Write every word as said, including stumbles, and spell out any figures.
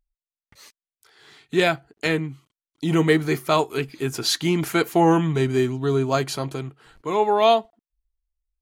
Yeah, and, you know, maybe they felt like it's a scheme fit for him. Maybe they really like something. But overall,